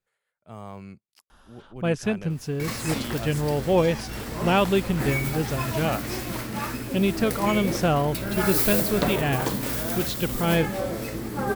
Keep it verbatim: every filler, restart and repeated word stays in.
Um, wh what My sentences, which the general voice loudly condemned as unjust. And he took on himself to dispense with the act which deprived